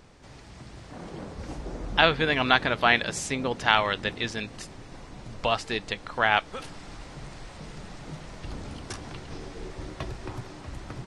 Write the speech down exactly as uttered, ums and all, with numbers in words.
I have a feeling I'm not going to find a single tower that isn't busted to crap.